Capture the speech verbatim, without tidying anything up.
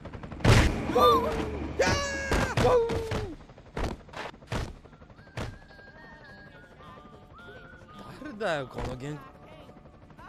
誰だよこの現